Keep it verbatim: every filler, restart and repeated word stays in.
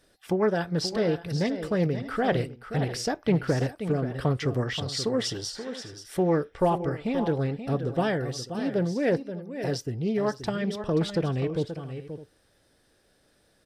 for that mistake, and then claiming credit and accepting credit from controversial sources for proper handling of the virus, even with, as the New York Times posted on April